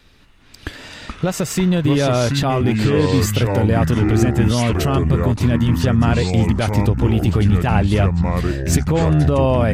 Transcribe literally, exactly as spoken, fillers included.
L'assassinio di uh, Charlie Kirby, stretto alleato del presidente Donald Trump, continua ad infiammare il dibattito politico in Italia. Secondo